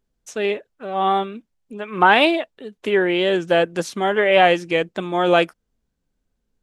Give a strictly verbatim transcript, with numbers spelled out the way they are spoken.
Sweet. Um, th- my theory is that the smarter A Is get, the more like